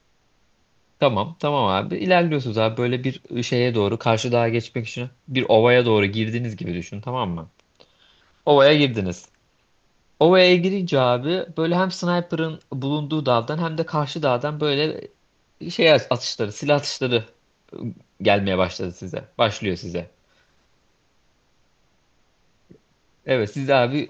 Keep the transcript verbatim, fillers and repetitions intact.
Tamam, tamam abi. İlerliyorsunuz abi böyle bir şeye doğru karşı dağa geçmek için bir ovaya doğru girdiğiniz gibi düşün, tamam mı? Ovaya girdiniz. Ovaya girince abi böyle hem sniper'ın bulunduğu dağdan hem de karşı dağdan böyle şey atışları, silah atışları gelmeye başladı size. Başlıyor size. Evet siz de abi